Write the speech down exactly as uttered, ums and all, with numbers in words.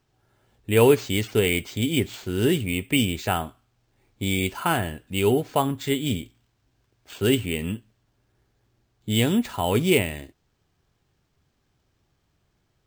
刘琦遂题一词于壁上，以叹刘芳之意。词云：迎朝宴